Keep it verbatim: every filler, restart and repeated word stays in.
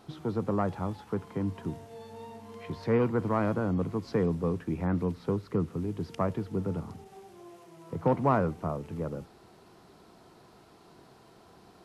This was at the lighthouse Frith came to. She sailed with Riada in the little sailboat he handled so skillfully despite his withered arm. They caught wildfowl together,